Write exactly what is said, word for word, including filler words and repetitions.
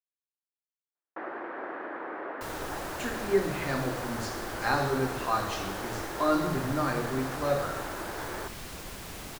Mister Ian Hamilton's Ballad of Hadji is undeniably clever.